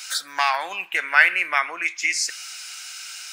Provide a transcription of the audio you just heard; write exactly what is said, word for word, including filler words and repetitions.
माउन के मायनी मामूली चीज से